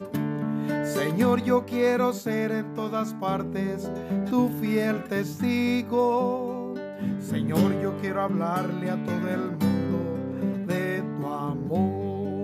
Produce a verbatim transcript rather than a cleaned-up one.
Señor, yo quiero ser en todas partes tu fiel testigo. Señor, yo quiero hablarle a todo el mundo de tu amor.